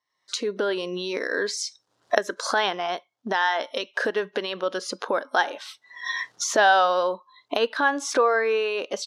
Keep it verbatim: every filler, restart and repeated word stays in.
two billion years as a planet that it could have been able to support life. So Akon's story is